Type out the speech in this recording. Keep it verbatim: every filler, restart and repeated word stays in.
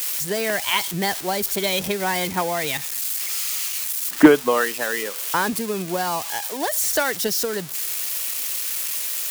there at MetLife today. Hey, Ryan, how are you? Good, Lori. How are you? I'm doing well. Uh, let's start just sort of